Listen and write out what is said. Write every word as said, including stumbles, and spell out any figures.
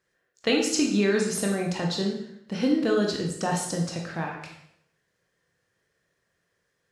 Thanks to years of simmering tension, the hidden village is destined to crack.